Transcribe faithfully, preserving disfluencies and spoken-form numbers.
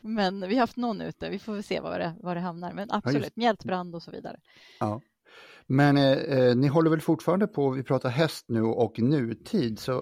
Men vi har haft någon ute. Vi får väl se var det, var det hamnar. Men absolut, ja, mjältbrand och så vidare. Ja. Men eh, ni håller väl fortfarande på, vi pratar häst nu och nutid. Så